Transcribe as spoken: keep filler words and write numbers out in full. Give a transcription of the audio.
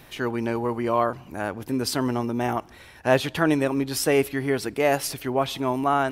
Sure, we know where we are uh, within the Sermon on the Mount. As you're turning there, let me just say, if you're here as a guest, if you're watching online,